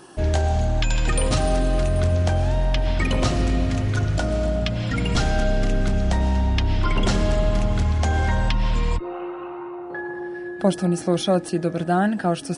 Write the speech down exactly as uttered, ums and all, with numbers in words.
Poštovani slušalci, dobar dan. Kao što